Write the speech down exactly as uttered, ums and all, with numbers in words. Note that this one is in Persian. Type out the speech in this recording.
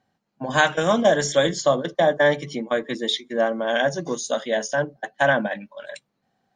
محققان در اسرائیل ثابت کردهاند که تیم‌های پزشکی که در معرض گستاخی هستند بدتر عمل می‌کنند.